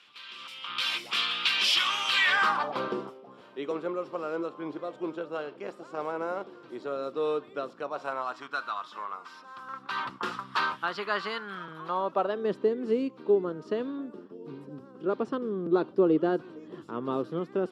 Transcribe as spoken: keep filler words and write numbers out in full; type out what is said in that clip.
I com sempre us parlarem dels principals concerts d'aquesta setmana i sobretot dels que passen a la ciutat de Barcelona. Així que, gent, no perdem més temps i comencem repassant l'actualitat amb els nostres